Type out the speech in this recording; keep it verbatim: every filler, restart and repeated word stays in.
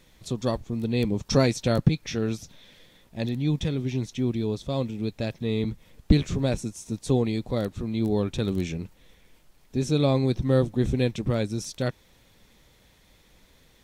also dropped from the name of TriStar Pictures, and a new television studio was founded with that name, built from assets that Sony acquired from New World Television. This, along with Merv Griffin Enterprises, started